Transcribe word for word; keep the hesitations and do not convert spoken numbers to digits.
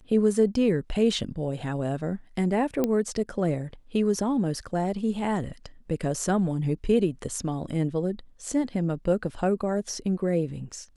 He was a dear, patient boy, however, and afterwards declared he was almost glad he had it, because someone who pitied the small invalid sent him a book of Hogarth's engravings.